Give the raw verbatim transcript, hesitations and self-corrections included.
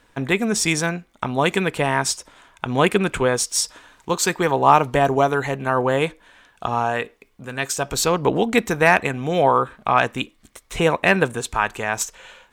I'm digging the season. I'm liking the cast. I'm liking the twists. Looks like we have a lot of bad weather heading our way uh, the next episode, but we'll get to that and more uh, at the tail end of this podcast.